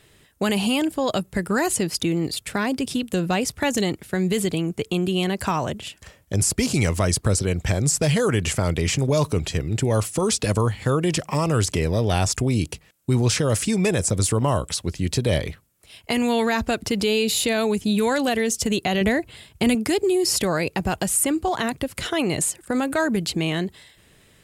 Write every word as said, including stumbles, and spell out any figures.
when a handful of progressive students tried to keep the vice president from visiting the Indiana college. And speaking of Vice President Pence, the Heritage Foundation welcomed him to our first ever Heritage Honors Gala last week. We will share a few minutes of his remarks with you today. And we'll wrap up today's show with your letters to the editor and a good news story about a simple act of kindness from a garbage man.